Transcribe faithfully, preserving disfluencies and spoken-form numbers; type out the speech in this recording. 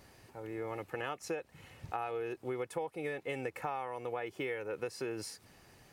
however you want to pronounce it. Uh, we were talking in the car on the way here that this is